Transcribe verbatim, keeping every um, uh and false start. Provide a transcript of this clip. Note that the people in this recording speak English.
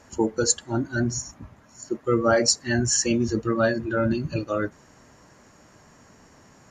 focused on unsupervised and semi-supervised learning algorithms.